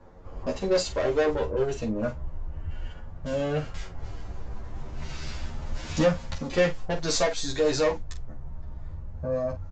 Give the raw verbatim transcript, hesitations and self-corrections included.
I think that's I got about everything there. Uh, yeah, okay. Hope this helps you guys out. Uh,